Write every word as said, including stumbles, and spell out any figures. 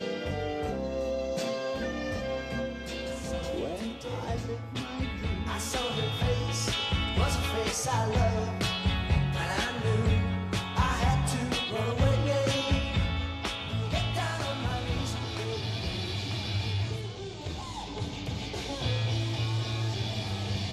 I saw her face, was a face I loved, and I knew I had to run away, get down on my knees.